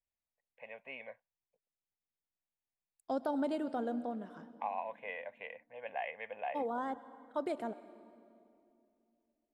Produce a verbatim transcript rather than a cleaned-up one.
เพนัลตี้ไหมโอ้ตองไม่ได้ดูตอนเริ่มต้นนะคะอ๋อโอเคโอเคไม่เป็นไรไม่เป็นไรเพราะว่าเขาเบียดกัน